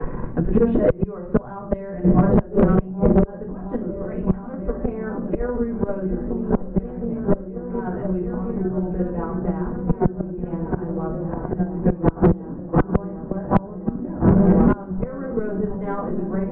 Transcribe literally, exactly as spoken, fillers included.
And Patricia, if you are still out there in Bartow County, uh, the question was great. How to prepare bare root roses. Um, and we talked a little bit about that. And I love that. And that's a good one. I'm going to let all of you know. Um, bare root roses now is a great